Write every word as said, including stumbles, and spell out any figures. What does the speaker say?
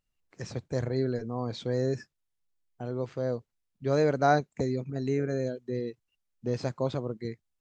Eso es terrible, no, eso es algo feo. Yo de verdad que Dios me libre de, de, de esas cosas porque